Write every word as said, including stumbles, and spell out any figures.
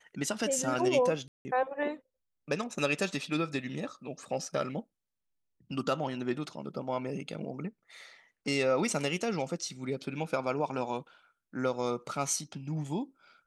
Mais ça, en fait, C'est c'est un long, hein. héritage des... Pas vrai. Ben non, c'est un héritage des philosophes des Lumières, donc français, allemand. Notamment, il y en avait d'autres, hein, notamment américains ou anglais. Et euh, oui, c'est un héritage où, en fait, ils voulaient absolument faire valoir leurs leur, leur, euh, principes nouveaux.